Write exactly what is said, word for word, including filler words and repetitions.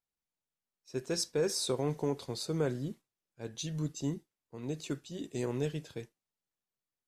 Cette espèce se rencontre en Somalie, à Djibouti, en Éthiopie et en Érythrée.